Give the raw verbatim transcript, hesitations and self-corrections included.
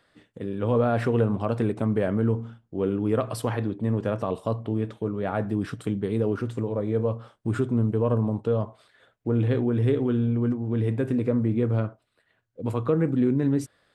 اللي هو بقى شغل المهارات اللي كان بيعمله، وال- ويرقص واحد واثنين وثلاثة على الخط، ويدخل ويعدي ويشوط في البعيدة ويشوط في القريبة ويشوط من بره المنطقة، والهي والهي وال- وال- والهدات اللي كان بيجيبها. بفكرني بليونيل ميسي.